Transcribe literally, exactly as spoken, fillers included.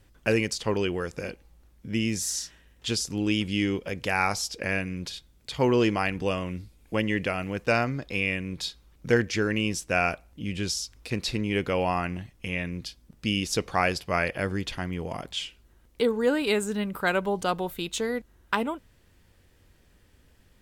I think it's totally worth it. These just leave you aghast and totally mind blown when you're done with them. And they're journeys that you just continue to go on and be surprised by every time you watch. It really is an incredible double feature. I don't